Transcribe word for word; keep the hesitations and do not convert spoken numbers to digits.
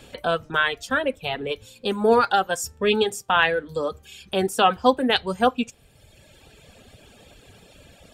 of my china cabinet in more of a spring inspired look. And so I'm hoping that will help you